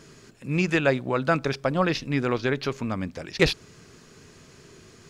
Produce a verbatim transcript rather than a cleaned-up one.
ni de la igualdad entre españoles ni de los derechos fundamentales.